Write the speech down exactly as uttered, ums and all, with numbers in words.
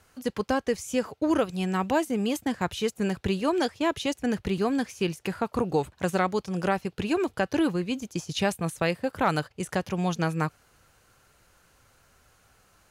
Депутаты всех уровней на базе местных общественных приемных и общественных приемных сельских округов. Разработан график приемов, который вы видите сейчас на своих экранах, из которого можно ознакомиться